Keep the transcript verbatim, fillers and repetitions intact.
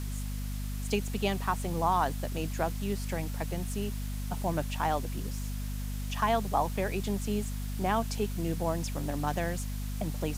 States began passing laws that made drug use during pregnancy a form of child abuse. Child welfare agencies now take newborns from their mothers and place